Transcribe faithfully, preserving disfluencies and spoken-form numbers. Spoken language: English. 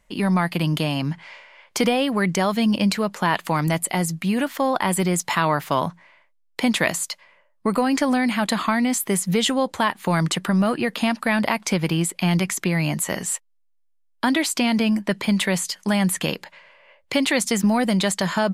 your marketing game. Today, we're delving into a platform that's as beautiful as it is powerful, Pinterest. We're going to learn how to harness this visual platform to promote your campground activities and experiences. Understanding the Pinterest landscape. Pinterest is more than just a hub